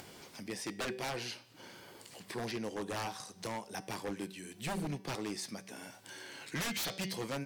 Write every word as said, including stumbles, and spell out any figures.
eh bien, ces belles pages pour plonger nos regards dans la parole de Dieu. Dieu veut nous parler ce matin. Luc chapitre vingt,